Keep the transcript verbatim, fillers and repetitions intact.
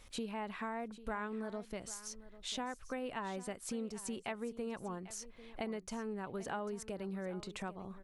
She had hard, brown little fists, sharp gray eyes that seemed to see everything at once, and a tongue that was always getting her into trouble.